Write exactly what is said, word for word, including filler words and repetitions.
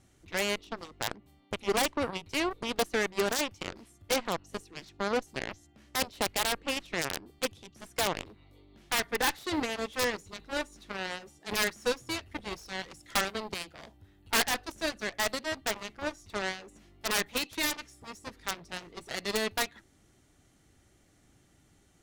Drea Chalupa. If you like what we do, leave us a review on iTunes. It helps us reach more listeners. And check out our Patreon. It keeps us going. Our production manager is Nicholas Torres, and our associate producer is Carlin Daigle. Our episodes are edited by Nicholas Torres, and our Patreon exclusive content is edited by